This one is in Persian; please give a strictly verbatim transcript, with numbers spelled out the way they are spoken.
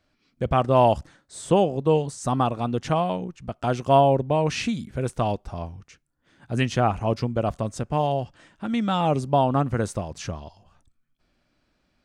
بپرداخت سغد و سمرقند و چاج، به قشقار باشی فرستاد تاج. از این شهرها چون برفتان سپاه، همین مرزبانان فرستاد شاه.